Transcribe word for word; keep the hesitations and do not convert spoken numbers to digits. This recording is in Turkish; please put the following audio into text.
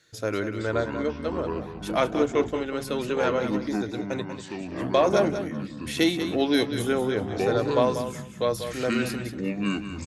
Mesela öyle bir merakım yoktu ama işte arkadaş ortamıyla mesela olunca beraber gidip izledim. Hani bazen şey oluyor, güzel oluyor. Mesela bazı bazı filmler böyle